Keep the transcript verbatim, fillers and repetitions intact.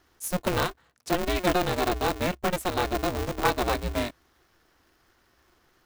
ಸುಕ್ನಾ ಚಂಡೀಗಢ ನಗರದ ಬೇರ್ಪಡಿಸಲಾಗದ ಒಂದು ಭಾಗವಾಗಿದೆ.